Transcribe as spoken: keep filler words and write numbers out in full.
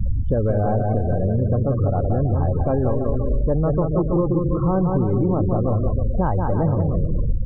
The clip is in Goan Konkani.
अशा वेळार शेजाऱ्यांनी ताका घरांतल्यान भायर काडलो तेन्ना तो कुत्रो दुख्खान कुयेली मारतालो तें आयकलें हांवें.